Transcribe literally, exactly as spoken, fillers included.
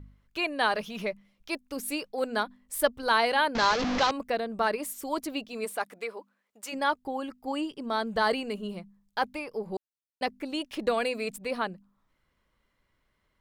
ਘਿਣ ਆ ਰਹੀ ਹੈ ਕੀ ਤੁਸੀਂ ਉਨ੍ਹਾਂ ਸਪਲਾਇਰਾਂ ਨਾਲ ਕੰਮ ਕਰਨ ਬਾਰੇ ਸੋਚ ਵੀ ਕਿਵੇਂ ਸਕਦੇ ਹੋ ਜਿੰਨਾਂ ਕੋਲ ਕੋਈ ਇਮਾਨਦਾਰੀ ਨਹੀਂ ਹੈ ਅਤੇ ਉਹ ਨਕਲੀ ਖਿਡੌਣੇ ਵੇਚਦੇ ਹਨ।